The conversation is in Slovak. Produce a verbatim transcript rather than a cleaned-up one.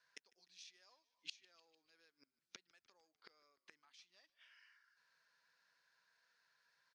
Je to odišiel, išiel, neviem, päť metrov k tej mašine